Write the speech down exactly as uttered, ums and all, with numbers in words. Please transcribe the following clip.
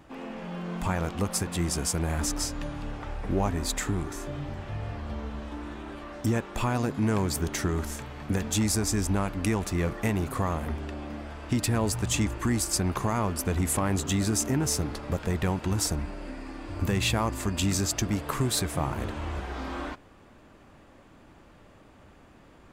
Pilate looks at Jesus and asks, "What is truth?" Yet Pilate knows the truth, that Jesus is not guilty of any crime. He tells the chief priests and crowds that he finds Jesus innocent, but they don't listen. They shout for Jesus to be crucified.